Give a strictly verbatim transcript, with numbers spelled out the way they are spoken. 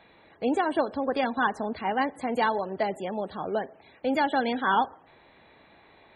林教授通过电话从台湾参加我们的节目讨论。林教授您好。